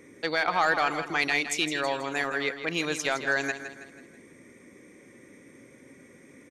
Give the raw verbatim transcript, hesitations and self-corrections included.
I went hard on with my nineteen-year-old when they were when he was younger, and then